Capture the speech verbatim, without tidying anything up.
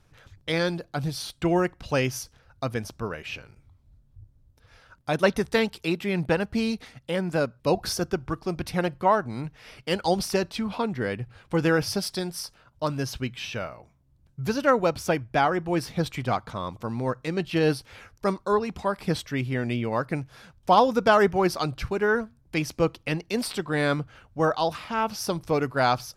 and an historic place of inspiration. I'd like to thank Adrian Benepe and the folks at the Brooklyn Botanic Garden and Olmsted two hundred for their assistance on this week's show. Visit our website, bowery boys history dot com, for more images from early park history here in New York, and follow the Bowery Boys on Twitter, Facebook, and Instagram, where I'll have some photographs